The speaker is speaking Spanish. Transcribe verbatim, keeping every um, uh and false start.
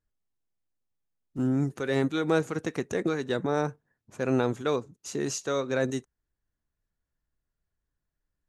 Mm, por ejemplo, el más fuerte que tengo se llama Fernanfloo. Sí, es todo grande.